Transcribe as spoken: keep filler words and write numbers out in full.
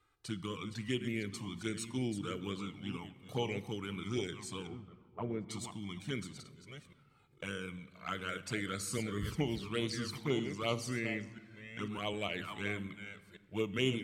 to go to get me into a good school that wasn't, you know, quote unquote in the hood. So I went to school in Kensington, and I gotta tell you, that's some of the most racist places I've seen in my life. And what made it